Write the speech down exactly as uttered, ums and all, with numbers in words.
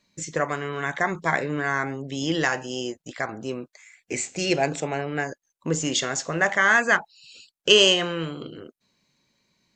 si trovano in una campa- in una villa di, di cam- di estiva, insomma, una, come si dice, una seconda casa e, mm,